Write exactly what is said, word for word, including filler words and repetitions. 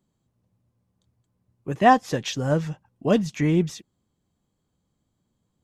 Without such love, one's dreams